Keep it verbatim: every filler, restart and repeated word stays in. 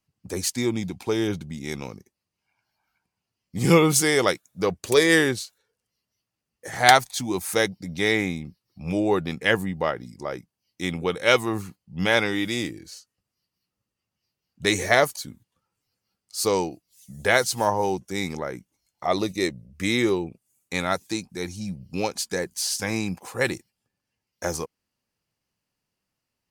they still need the players to be in on it. You know what I'm saying? Like, the players have to affect the game more than everybody, like, in whatever manner it is. They have to. So that's my whole thing. Like, I look at Bill and I think that he wants that same credit as a